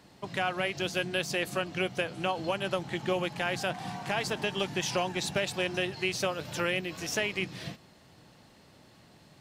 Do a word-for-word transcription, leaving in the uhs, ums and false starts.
Car riders in this uh, front group that not one of them could go with Kaiser. Kaiser did look the strongest, especially in the, these sort of terrain. He decided